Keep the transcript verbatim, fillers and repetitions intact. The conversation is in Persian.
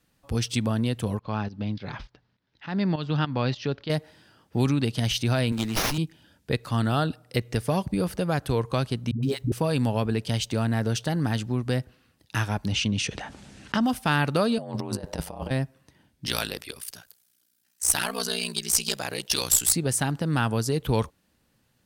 پشتیبانی ترک‌ها از بین رفت. همین موضوع هم باعث شد که ورود کشتی‌های انگلیسی به کانال اتفاق بیفته و ترک‌ها که دیگه دفاعی مقابل کشتی‌ها نداشتن مجبور به عقب نشینی شدن. اما فردای اون روز اتفاق جالبی افتاد. سربازای انگلیسی که برای جاسوسی به سمت مواضع ترک